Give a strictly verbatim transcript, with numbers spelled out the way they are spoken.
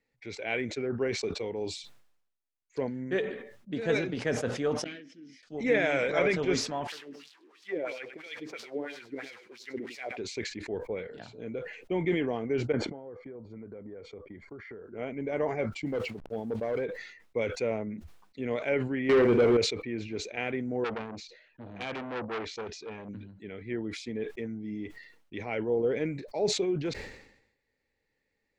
just adding to their bracelet totals from it, because uh, because the field size is yeah, I think just small. Yeah, like, like you said, the Warriors is going to be capped at sixty-four players. Yeah. And uh, don't get me wrong, there's been smaller fields in the W S O P for sure. And I don't have too much of a qualm about it, but um, you know, every year the W S O P is just adding more events, mm-hmm. adding more bracelets, and mm-hmm. you know, here we've seen it in the the high roller, and also just